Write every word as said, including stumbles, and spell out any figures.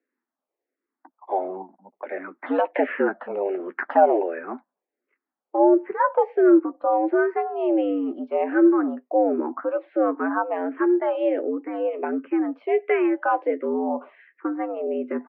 어, 그래요. 필라테스 같은 경우는 어떻게 하는 거예요? 어, 필라테스는 보통 선생님이 이제 한 번 있고, 뭐, 그룹 수업을 하면 삼 대 일, 오 대 일, 많게는 칠 대 일까지도 선생님이 이제